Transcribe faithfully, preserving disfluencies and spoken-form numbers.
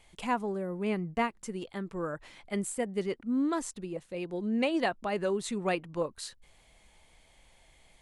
Cavalier ran back to the emperor and said that it must be a fable made up by those who write books.